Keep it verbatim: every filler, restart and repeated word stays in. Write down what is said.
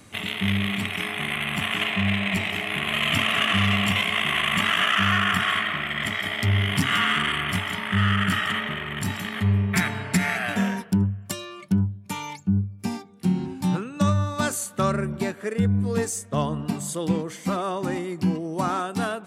Но в восторге хриплый стон слушал игуана